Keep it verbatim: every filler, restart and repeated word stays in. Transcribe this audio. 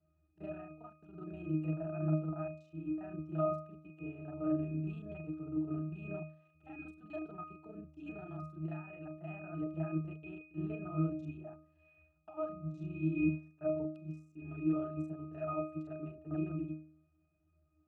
Per quattro domeniche verranno a trovarci tanti ospiti che lavorano in vigna, che producono il vino, che hanno studiato ma che continuano a studiare la terra, le piante e l'enologia. Oggi, tra pochissimo, io li saluterò ufficialmente, ma io vi